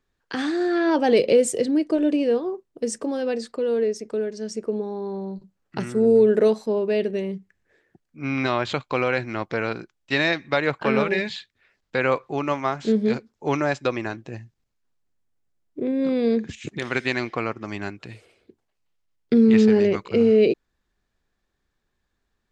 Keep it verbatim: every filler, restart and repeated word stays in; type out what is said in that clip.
Ah, vale, es, es muy colorido. Es como de varios colores y colores así como Mm, azul, rojo, verde. no, esos colores no, pero tiene varios Ah, colores, pero uno más, eh, ujú. uno es dominante. Mm, Siempre tiene un color dominante y es mm, el mismo vale. color. eh,